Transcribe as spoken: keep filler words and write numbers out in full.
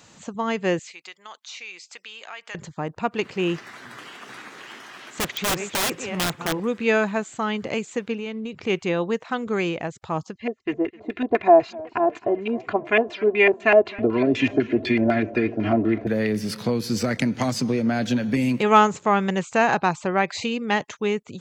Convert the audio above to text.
Survivors who did not choose to be identified publicly. Secretary of State Marco Rubio has signed a civilian nuclear deal with Hungary as part of his visit to Budapest. At a news conference, Rubio said, "The relationship between the United States and Hungary today is as close as I can possibly imagine it being." Iran's Foreign Minister Abbas Araghchi met with